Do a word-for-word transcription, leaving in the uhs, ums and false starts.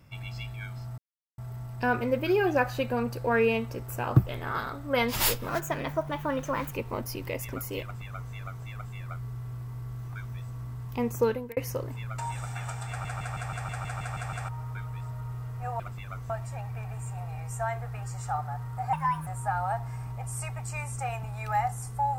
B B C News. Um, and the video is actually going to orient itself in uh, landscape mode, so I'm going to flip my phone into landscape mode so you guys can see it. And it's loading very slowly. You're watching B B C News. I'm Babita Sharma. The headlines this hour. It's Super Tuesday in the U S. Four